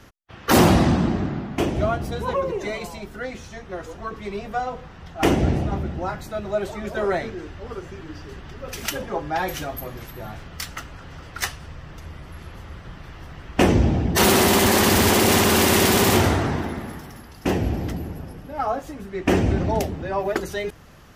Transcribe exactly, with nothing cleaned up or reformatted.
John Sizzlick with the J C three shooting our Scorpion Evo. Uh, nice enough with Blackstone to let us use their range. I want to see this shit. Let's do a mag jump on this guy. Now that seems to be a pretty good hole. They all went the same.